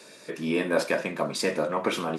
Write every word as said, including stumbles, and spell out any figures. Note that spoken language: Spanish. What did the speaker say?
tiendas que hacen camisetas, ¿no? Personalizadas